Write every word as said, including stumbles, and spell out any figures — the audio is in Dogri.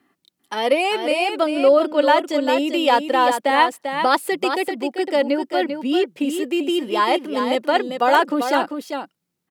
अरे, में बंगलोर कोला चेन्नई दी यात्रा आस्तै बस टिकट बुक करने उप्पर बीह् फीसदी दी रियायत मिलने पर बड़ा खुश आं।